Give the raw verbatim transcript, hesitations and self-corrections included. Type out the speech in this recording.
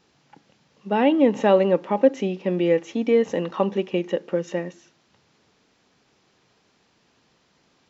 Buying and selling a property can be a tedious and complicated process.